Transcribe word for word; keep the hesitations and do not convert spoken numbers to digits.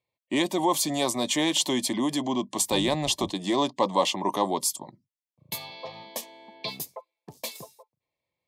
И это вовсе не означает, что эти люди будут постоянно что-то делать под вашим руководством.